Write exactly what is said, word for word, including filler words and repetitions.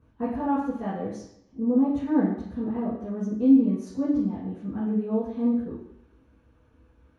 I cut off the feathers, and when I turned to come out, there was an Indian squinting at me from under the old hen coop.